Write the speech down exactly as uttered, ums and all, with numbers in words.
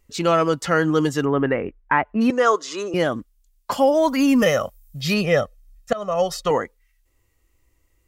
You know what? I'm going to turn lemons into lemonade. I emailed G M, cold email G M, tell him the whole story.